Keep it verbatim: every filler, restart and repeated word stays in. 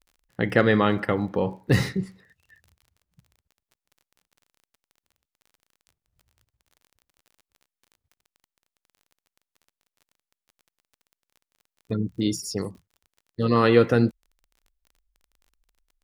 Anche a me manca un po'. Tantissimo. No, no, io tan